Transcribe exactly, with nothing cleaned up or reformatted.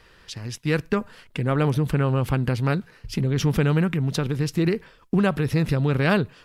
O sea, es cierto que no hablamos de un fenómeno fantasmal, sino que es un fenómeno que muchas veces tiene una presencia muy real,